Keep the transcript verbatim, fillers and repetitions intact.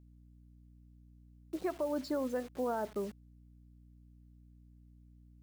Я получил зарплату.